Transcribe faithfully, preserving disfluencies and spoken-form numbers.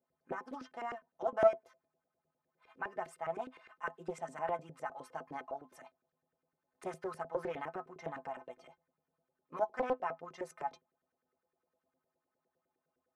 Matruška, obed. Magda vstane a ide sa zaradiť za ostatné ovce. Cestou sa pozrie na papuče na parapete. Mokré papuče skač.